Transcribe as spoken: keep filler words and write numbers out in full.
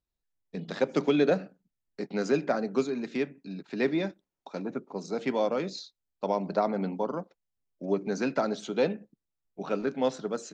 انت خدت كل ده، اتنازلت عن الجزء اللي في اللي في ليبيا وخليت القذافي بقى رئيس، طبعا بدعم من بره، واتنازلت عن السودان وخليت مصر بس